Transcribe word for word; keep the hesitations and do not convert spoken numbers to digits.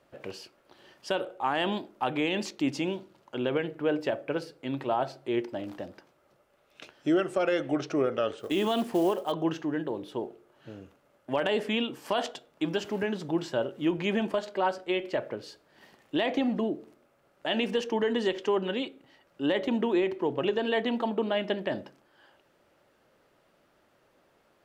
chapters. Sir, I am against teaching eleven twelve chapters in class eight nine tenth. Even for a good student also. Even for a good student also. Hmm. What I feel, first, if the student is good, sir, you give him first class eight chapters. Let him do. And if the student is extraordinary, let him do eight properly, then let him come to ninth and tenth.